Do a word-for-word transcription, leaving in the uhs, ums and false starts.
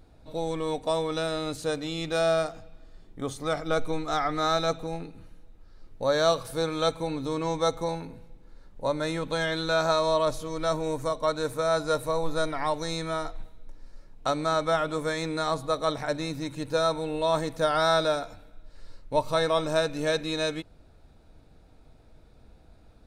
قولوا قولا سديدا يصلح لكم أعمالكم ويغفر لكم ذنوبكم ومن يطع الله ورسوله فقد فاز فوزا عظيما. أما بعد، فإن أصدق الحديث كتاب الله تعالى، وخير الهدي هدي نبي